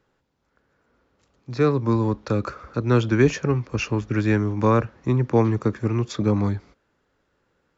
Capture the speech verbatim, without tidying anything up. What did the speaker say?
дело было вот так: однажды вечером пошел с друзьями в бар и не помню как вернуться домой